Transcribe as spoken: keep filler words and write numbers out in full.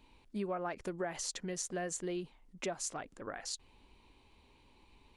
You are like the rest, Miss Leslie, just like the rest.